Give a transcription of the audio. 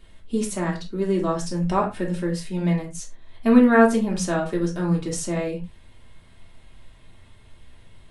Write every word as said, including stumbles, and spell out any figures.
He sat, really lost in thought for the first few minutes, and when rousing himself, it was only to say,